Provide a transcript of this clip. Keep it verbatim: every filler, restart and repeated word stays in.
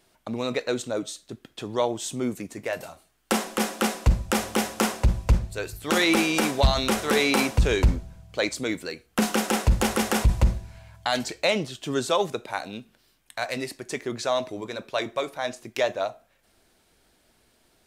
And we want to get those notes to, to roll smoothly together. So it's three, one, three, two, played smoothly. And to end, to resolve the pattern, uh, in this particular example, we're going to play both hands together